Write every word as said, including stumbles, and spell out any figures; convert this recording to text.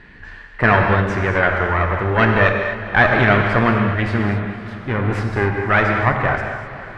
kind of all blends together after a while. But the one that, I, you know, someone recently, you know, listened to Rising podcast,